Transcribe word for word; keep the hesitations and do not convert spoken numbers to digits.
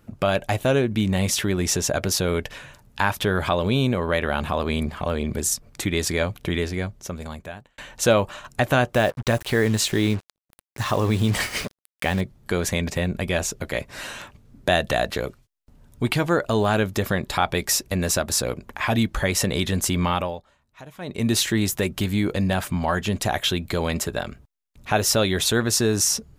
But I thought it would be nice to release this episode after Halloween or right around Halloween. Halloween was two days ago, three days ago, something like that. So I thought that death care industry, Halloween kind of goes hand in hand, I guess. Okay, bad dad joke. We cover a lot of different topics in this episode. How do you price an agency model? How to find industries that give you enough margin to actually go into them? How to sell your services,